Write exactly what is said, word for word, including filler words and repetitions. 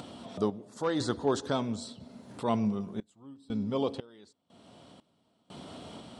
The phrase, of course, comes from its roots in military.